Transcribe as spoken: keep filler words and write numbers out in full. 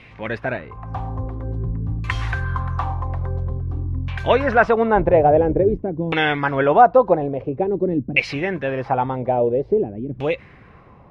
por estar ahí. Hoy es la segunda entrega de la entrevista con Manuel Lobato, con el mexicano, con el presidente del Salamanca U D S. La de ayer fue